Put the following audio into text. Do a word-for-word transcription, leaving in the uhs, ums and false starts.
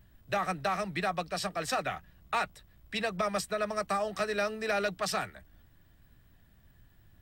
dahan-dahang binabagtas ang kalsada at pinagmamasdan ng mga taong kanilang nilalagpasan.